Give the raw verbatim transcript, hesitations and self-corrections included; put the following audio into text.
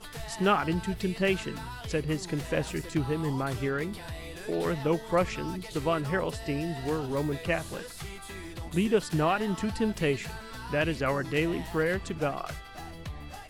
"'Tis not into temptation," said his confessor to him in my hearing, for though Prussians, the von Harrelsteins were Roman Catholics. "Lead us not into temptation," that is our daily prayer to God.